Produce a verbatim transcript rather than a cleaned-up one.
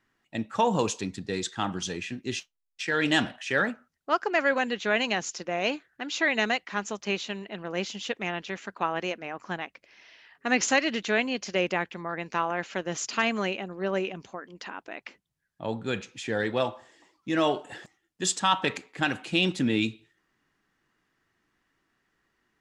And co-hosting today's conversation is Sherry Nemec. Sherry? Welcome everyone to joining us today. I'm Sherry Nemec, Consultation and Relationship Manager for Quality at Mayo Clinic. I'm excited to join you today, Doctor Morgenthaler, for this timely and really important topic. Oh, good, Sherry. Well, you know, this topic kind of came to me